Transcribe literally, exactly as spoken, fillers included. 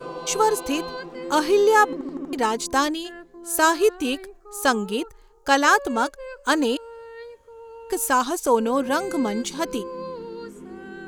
ભુવનેશ્વર સ્થિત અહિલ્યાબાઈની રાજધાની સાહિત્યિક, સંગીત, કલાત્મક અને સાહસોનો રંગમંચ હતી.